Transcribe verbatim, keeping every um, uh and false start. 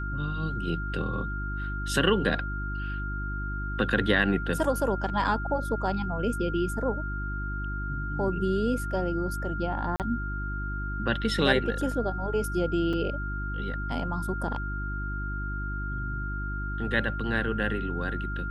Oh gitu. Seru nggak pekerjaan itu? Seru-seru karena aku sukanya nulis jadi seru. Hobi sekaligus kerjaan. Berarti selain dari kecil suka nulis jadi iya. emang suka. Nggak ada pengaruh dari luar gitu?